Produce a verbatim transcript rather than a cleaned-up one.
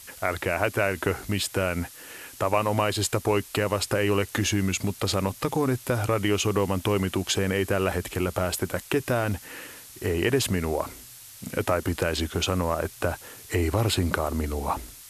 Älkää hätäilkö, mistään tavanomaisesta poikkeavasta ei ole kysymys, mutta sanottakoon, että Radio Sodoman toimitukseen ei tällä hetkellä päästetä ketään, ei edes minua. Tai pitäisikö sanoa, että ei varsinkaan minua.